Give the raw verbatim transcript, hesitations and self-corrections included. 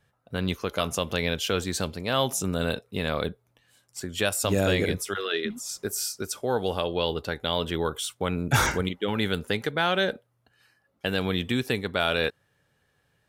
and then you click on something and it shows you something else, and then it, you know, it suggests something. Yeah, it's really, it's, it's, it's horrible how well the technology works when, when you don't even think about it. And then when you do think about it,